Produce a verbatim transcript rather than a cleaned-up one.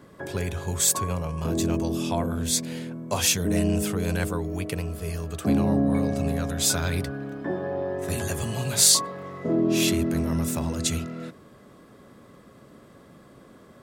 played host to unimaginable horrors, ushered in through an ever-weakening veil between our world and the other side. They live among us, shaping our mythology,